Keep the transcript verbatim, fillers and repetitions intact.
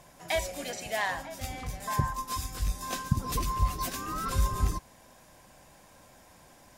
Es curiosidad.